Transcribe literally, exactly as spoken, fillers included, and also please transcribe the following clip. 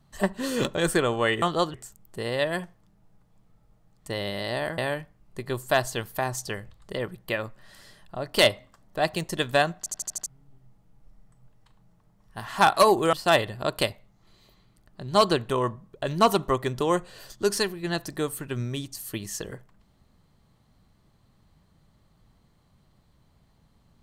I'm just gonna wait. There. There. There. They go faster and faster. There we go. Okay. Back into the vent. Aha. Oh, we're outside. Okay. Another door. Another broken door. Looks like we're gonna have to go through the meat freezer.